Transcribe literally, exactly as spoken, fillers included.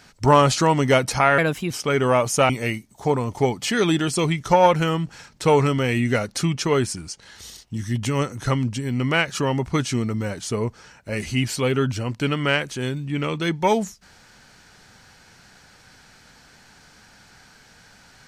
Braun Strowman got tired of Heath Slater outside a quote-unquote cheerleader, so he called him, told him, hey, you got two choices. You could join, come in the match, or I'm going to put you in the match. So hey, Heath Slater jumped in the match, and, you know, they both